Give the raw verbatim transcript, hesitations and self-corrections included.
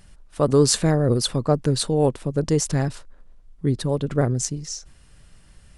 "For those pharaohs forgot the sword for the distaff," retorted Ramesses.